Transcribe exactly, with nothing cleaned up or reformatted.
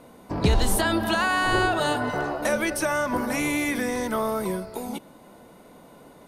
You're the sunflower. Every time I'm leaving on you.